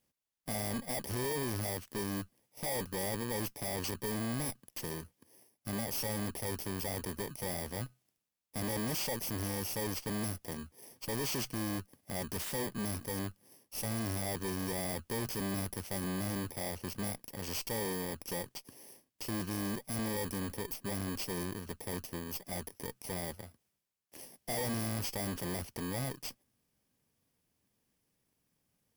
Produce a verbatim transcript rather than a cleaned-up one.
Um, up here we have the hardware that those paths are being mapped to, and that's showing the Pro Tools aggregate driver. And then this section here shows the mapping. So this is the uh, default mapping, showing how the uh, built-in microphone main path is mapped as a stereo object to the analog inputs one and two of the Pro Tools aggregate driver. L and R stand for left and right.